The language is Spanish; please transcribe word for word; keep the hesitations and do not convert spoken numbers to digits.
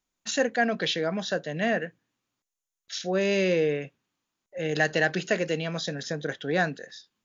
cercano que llegamos a tener fue eh, la terapista que teníamos en el centro de estudiantes.